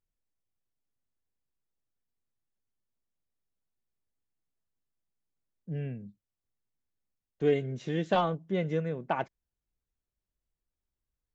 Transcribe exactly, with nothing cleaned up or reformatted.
嗯，对你其实像汴京那种大